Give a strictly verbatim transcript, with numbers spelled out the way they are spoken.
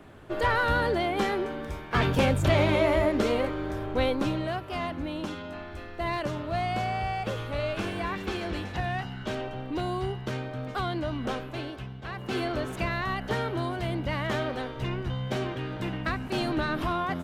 Darling, I can't stand it when you look at me that way. Hey, I feel the earth move under my feet. I feel the sky tumbling down. I feel my heart